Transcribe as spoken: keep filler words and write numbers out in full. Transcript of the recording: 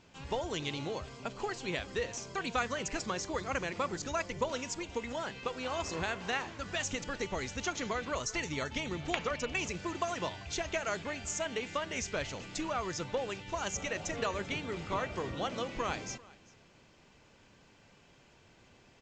bowling anymore. Of course we have this. thirty-five lanes, customized scoring, automatic bumpers, galactic bowling, and Suite forty-one. But we also have that. The best kids' birthday parties, the Junction Bar and Grill, a state-of-the-art game room, pool, darts, amazing food, volleyball. Check out our great Sunday Fun Day special. Two hours of bowling, plus get a ten dollar game room card for one low price.